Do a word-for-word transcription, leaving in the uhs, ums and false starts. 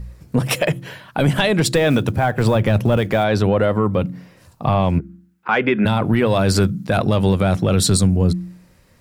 Like, I, I mean, I understand that the Packers like athletic guys or whatever, but um, I did not realize that that level of athleticism was